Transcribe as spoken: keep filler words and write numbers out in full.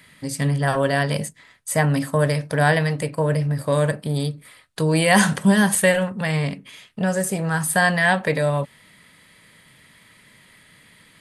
condiciones laborales sean mejores, probablemente cobres mejor y tu vida pueda ser, eh, no sé si más sana, pero